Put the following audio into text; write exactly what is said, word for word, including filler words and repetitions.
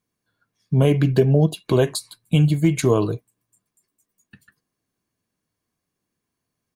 May be demultiplexed individually.